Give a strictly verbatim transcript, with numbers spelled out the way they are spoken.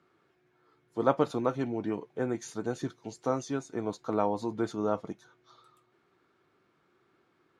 Fue la persona que murió en extrañas circunstancias en los calabozos de Sudáfrica.